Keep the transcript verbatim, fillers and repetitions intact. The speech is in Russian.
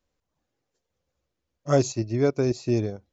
аси девятая серия